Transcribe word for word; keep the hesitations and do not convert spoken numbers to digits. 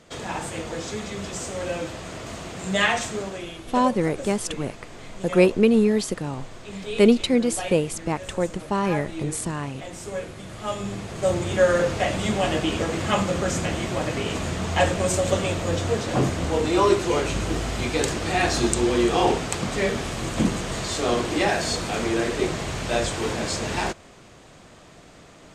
passing, or should you just sort of naturally... Father at Guestwick, a great many years ago. Then he turned his face back toward the fire and sighed. And sort of become the leader that you want to be, or become the person that you want to be, as opposed to looking for torches. Well, the only torch you get to pass is the one you own. True. So, yes, I mean, I think that's what has to happen.